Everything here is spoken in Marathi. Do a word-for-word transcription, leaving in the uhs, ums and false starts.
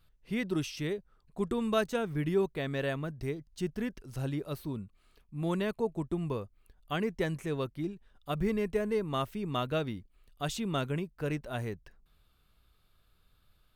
ही दृश्ये कुटुंबाच्या व्हिडिओ कॅमेऱ्यामध्ये चित्रित झाली असून, मोनॅको कुटुंब आणि त्यांचे वकील अभिनेत्याने माफी मागावी अशी मागणी करीत आहेत.